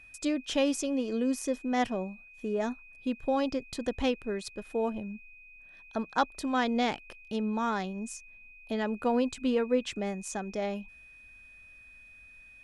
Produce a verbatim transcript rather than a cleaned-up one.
Still chasing the elusive metal, Thea, he pointed to the papers before him. I'm up to my neck in mines, and I'm going to be a rich man someday.